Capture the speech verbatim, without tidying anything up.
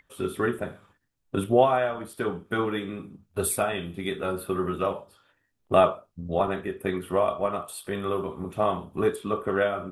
this rethink is why are we still building the same to get those sort of results? Like, why not get things right? Why not spend a little bit more time? Let's look around